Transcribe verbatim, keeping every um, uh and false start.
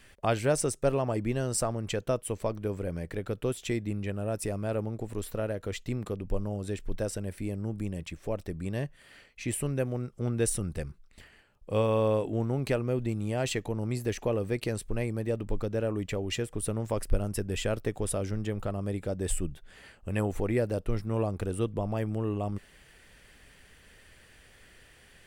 Aș vrea să sper la mai bine, însă am încetat să o fac de o vreme. Cred că toți cei din generația mea rămân cu frustrarea că știm că după nouăzeci putea să ne fie nu bine, ci foarte bine și suntem unde suntem. Uh, un unchi al meu din Iași, economist de școală veche, îmi spunea imediat după căderea lui Ceaușescu să nu-mi fac speranțe deșarte că o să ajungem ca în America de Sud. În euforia de atunci nu l-am crezut, ba mai mult l-am...